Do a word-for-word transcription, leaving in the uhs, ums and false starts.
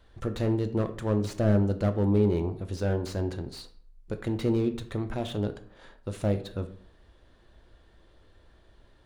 pretended not to understand the double meaning of his own sentence, but continued to compassionate the fate of